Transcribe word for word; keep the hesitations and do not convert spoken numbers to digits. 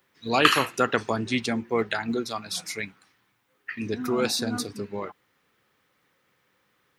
Life of that a bungee jumper dangles on a string, in the truest sense of the word.